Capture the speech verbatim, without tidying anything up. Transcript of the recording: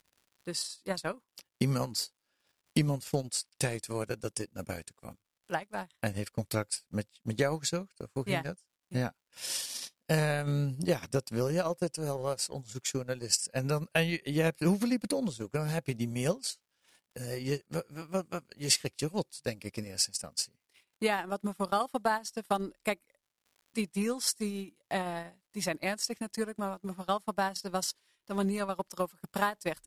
Dus ja, zo. Iemand, iemand vond tijd worden dat dit naar buiten kwam. Blijkbaar. En heeft contact met, met jou gezocht? Of hoe ging ja. dat? Ja. Um, ja, dat wil je altijd wel als onderzoeksjournalist. En, dan, en je, je hebt, hoe verliep het onderzoek? Dan heb je die mails. Uh, je, w, w, w, je schrikt je rot, denk ik in eerste instantie. Ja, en wat me vooral verbaasde van... Kijk, die deals die, uh, die zijn ernstig natuurlijk. Maar wat me vooral verbaasde was de manier waarop er over gepraat werd